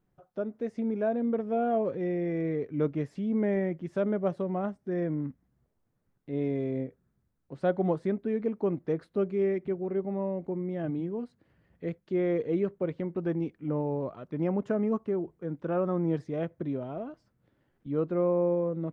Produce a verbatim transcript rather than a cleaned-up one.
bastante similar en verdad. o- eh, lo que sí me quizás me pasó más de, mm, eh, o sea, como siento yo que el contexto que, que ocurrió como con mis amigos es que ellos, por ejemplo, teni- lo, a- tenía muchos amigos que u- entraron a universidades privadas y otros no